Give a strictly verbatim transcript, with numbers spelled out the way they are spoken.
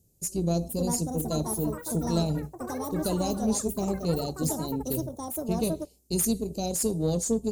इसकी बात करें सुप्रताप शुक्ला है तो कलराज मिश्र कहाँ के? राजस्थान के। ठीक है, इसी प्रकार से वॉर्सो के